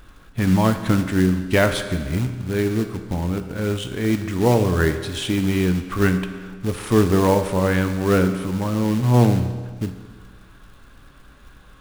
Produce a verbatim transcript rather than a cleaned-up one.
In my country of Gascony, they look upon it as a drollery to see me in print the further off I am read from my own home.